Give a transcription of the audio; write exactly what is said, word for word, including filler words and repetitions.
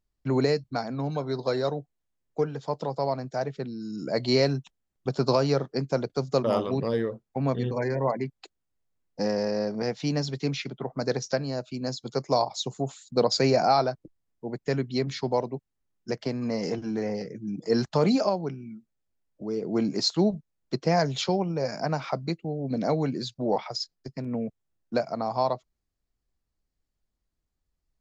الولاد، مع ان هم بيتغيروا كل فتره. طبعا انت عارف الاجيال بتتغير، انت اللي بتفضل موجود، فعلا ايوه. هم مم. بيتغيروا عليك. آه، في ناس بتمشي بتروح مدارس تانية، في ناس بتطلع صفوف دراسية أعلى وبالتالي بيمشوا برضو. لكن ال- ال- الطريقة وال- و- والأسلوب بتاع الشغل أنا حبيته من أول أسبوع. حسيت إنه لا، أنا هعرف